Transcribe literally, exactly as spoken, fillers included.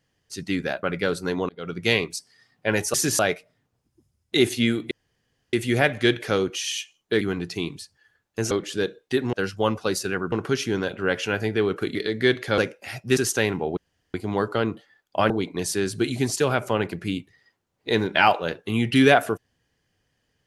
to do that. But it goes and they want to go to the games. And it's just like, if you, if you had good coach you into teams and coach that didn't, there's one place that ever want to push you in that direction. I think they would put you a good coach, like this is sustainable. We, we can work on, on weaknesses, but you can still have fun and compete in an outlet. And you do that for